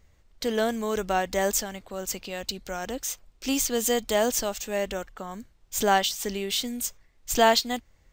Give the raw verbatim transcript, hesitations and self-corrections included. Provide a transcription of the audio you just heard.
To learn more about Dell SonicWall security products, please visit dell software dot com slash solutions slash net